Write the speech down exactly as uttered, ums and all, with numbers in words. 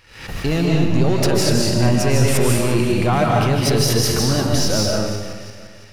In the Old Testament, in Isaiah forty-eight, God gives us this glimpse of